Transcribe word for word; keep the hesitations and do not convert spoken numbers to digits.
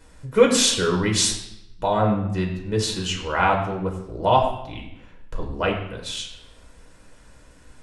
"Good sir," responded Missus Rattle with lofty politeness,